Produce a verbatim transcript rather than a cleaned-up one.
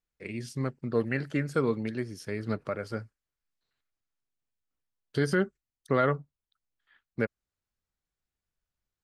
Seis me- dos mil quince, dos mil dieciséis me parece. Sí, sí, claro.